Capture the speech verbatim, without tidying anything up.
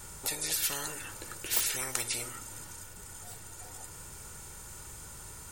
Take this phone to film with him.